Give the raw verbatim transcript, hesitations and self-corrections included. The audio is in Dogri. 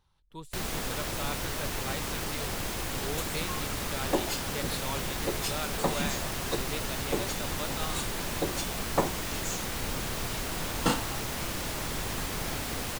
तुस जिस रफ्तार कन्नै दरसाई सकदे ओ, ओह् ते जिस चाल्ली टैक्नालोजी च सुधार होआ ऐ, ओह्दे कन्नै गै सटम्बत आं।